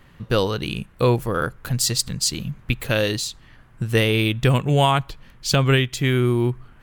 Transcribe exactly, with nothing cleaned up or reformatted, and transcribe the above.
ability over consistency because they don't want somebody to